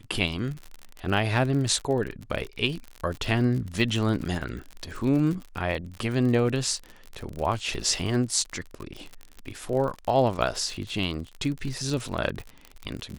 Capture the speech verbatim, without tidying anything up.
came, and I had him escorted by eight or ten vigilant men, to whom I had given notice to watch his hands strictly. Before all of us he changed two pieces of lead into